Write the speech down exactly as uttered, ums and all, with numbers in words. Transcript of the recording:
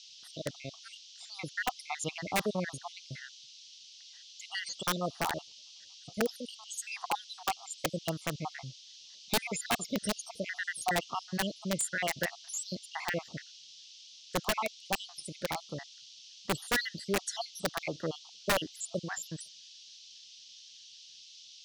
advertising and everyone is going there. Today's John replied, "Who can you receive only what is given them from heaven? He yourselves can testify that I said, on the night from Israel that was sent ahead of him. The bride claims the bridegroom. The friend who attends the bridegroom waits and listens